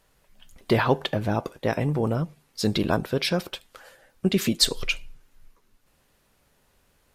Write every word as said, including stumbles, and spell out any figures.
Der Haupterwerb der Einwohner sind die Landwirtschaft und die Viehzucht.